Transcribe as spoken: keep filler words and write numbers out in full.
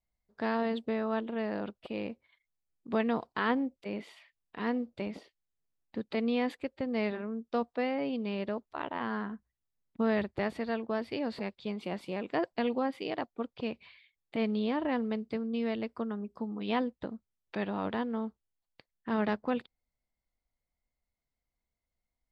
Cada vez veo alrededor que, bueno, antes, antes, tú tenías que tener un tope de dinero para poderte hacer algo así. O sea, quien se hacía algo, algo así era porque tenía realmente un nivel económico muy alto, pero ahora no. Ahora cualquier